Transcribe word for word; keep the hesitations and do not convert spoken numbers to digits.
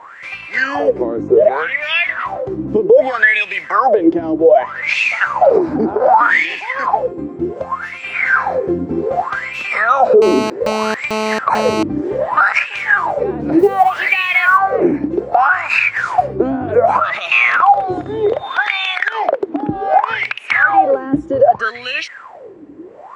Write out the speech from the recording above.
Put Boogie on there and he'll be Bourbon Cowboy. You got it, you got it. It lasted a delicious